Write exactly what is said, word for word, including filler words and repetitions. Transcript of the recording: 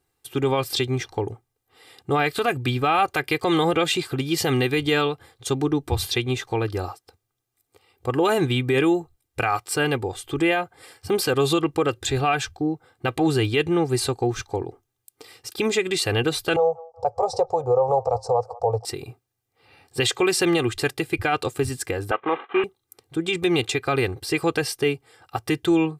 studoval střední školu. No a jak to tak bývá, tak jako mnoho dalších lidí jsem nevěděl, co budu po střední škole dělat. Po dlouhém výběru práce nebo studia jsem se rozhodl podat přihlášku na pouze jednu vysokou školu. S tím, že když se nedostanu, tak prostě půjdu rovnou pracovat k policii. Ze školy jsem měl už certifikát o fyzické zdatnosti, tudíž by mě čekal jen psychotesty a titul